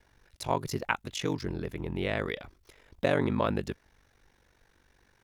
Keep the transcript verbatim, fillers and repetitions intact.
targeted at the children living in the area. Bearing in mind the